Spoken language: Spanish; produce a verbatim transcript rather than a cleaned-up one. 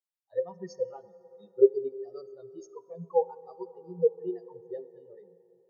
Además de Serrano, el propio dictador Francisco Franco acabó teniendo plena confianza en Lorente.